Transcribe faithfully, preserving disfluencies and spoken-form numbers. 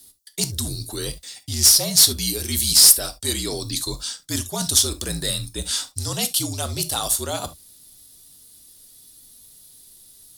E dunque il senso di rivista, periodico, per quanto sorprendente, non è che una metafora